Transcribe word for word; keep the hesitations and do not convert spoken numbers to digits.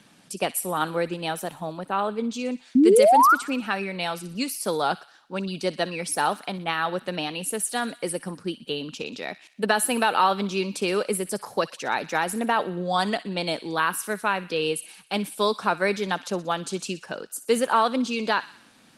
to get salon-worthy nails at home with Olive and June. The difference between how your nails used to look when you did them yourself and now with the Mani system is a complete game changer. The best thing about Olive and June too is it's a quick dry. Dries in about one minute, lasts for five days, and full coverage in up to one to two coats. Visit olive and june dot com